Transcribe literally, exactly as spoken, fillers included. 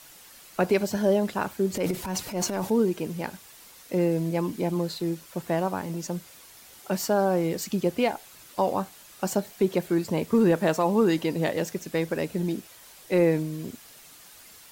Og derfor så havde jeg en klar følelse af, at det faktisk passer jeg overhovedet igen her. Øh, jeg, jeg må søge forfattervejen ligesom. Og så, øh, så gik jeg derover, og så fik jeg følelsen af, gud, jeg passer overhovedet igen her, jeg skal tilbage på det akademi. Øh,